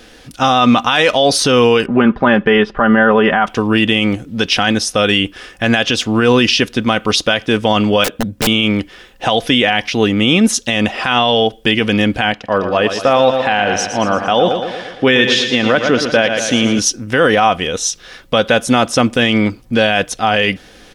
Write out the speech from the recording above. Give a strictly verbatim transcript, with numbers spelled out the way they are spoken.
Um, I also went plant-based primarily after reading the China study, and that just really shifted my perspective on what being healthy actually means and how big of an impact our, our lifestyle, lifestyle has, has on our health, health which, which in retrospect seems very obvious, but that's not something that I